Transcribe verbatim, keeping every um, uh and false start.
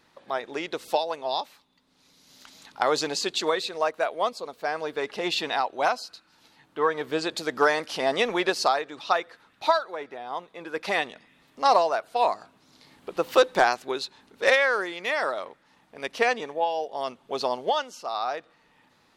might lead to falling off. I was in a situation like that once on a family vacation out west. During a visit to the Grand Canyon, we decided to hike partway down into the canyon. Not all that far, but the footpath was very narrow, and the canyon wall on was on one side,